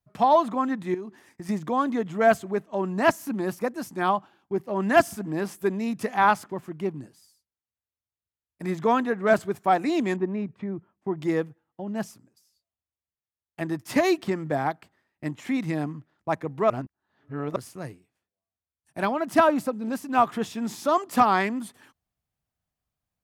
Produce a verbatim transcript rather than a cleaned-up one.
Paul is going to do is he's going to address with Onesimus, get this now, with Onesimus, the need to ask for forgiveness. And he's going to address with Philemon the need to forgive Onesimus. And to take him back and treat him like a brother or a slave. And I want to tell you something. Listen now, Christians. Sometimes